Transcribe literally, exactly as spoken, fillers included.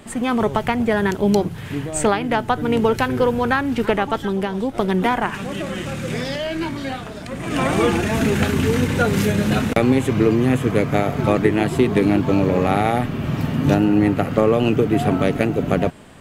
Lokasinya merupakan jalanan umum. Selain dapat menimbulkan kerumunan, juga dapat mengganggu pengendara. Kami sebelumnya sudah koordinasi dengan pengelola dan minta tolong untuk disampaikan kepada